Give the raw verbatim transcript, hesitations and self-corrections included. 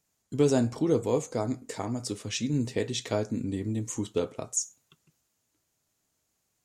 Über seinen Bruder Wolfgang kam er zu verschiedenen Tätigkeiten neben dem Fußballplatz.